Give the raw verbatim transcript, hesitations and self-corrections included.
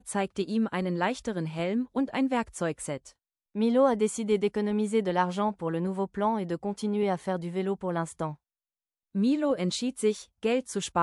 zeigte ihm einen leichteren Helm und ein Werkzeugset. Milo a décidé d'économiser de l'argent pour le nouveau plan et de continuer à faire du vélo pour l'instant. Milo entschied sich, Geld zu sparen